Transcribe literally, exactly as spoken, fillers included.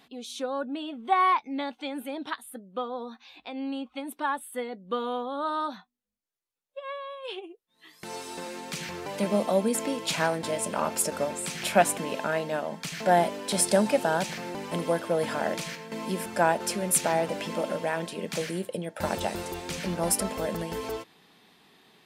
You showed me that nothing's impossible, anything's possible. Yay! There will always be challenges and obstacles. Trust me, I know. But just don't give up and work really hard. You've got to inspire the people around you to believe in your project. And most importantly,